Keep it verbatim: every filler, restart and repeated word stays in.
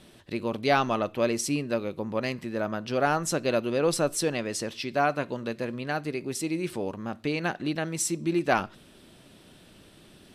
Ricordiamo all'attuale sindaco e ai componenti della maggioranza che la doverosa azione va esercitata con determinati requisiti di forma, pena l'inammissibilità.